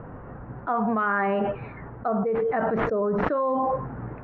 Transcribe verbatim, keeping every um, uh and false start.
of my of this episode. So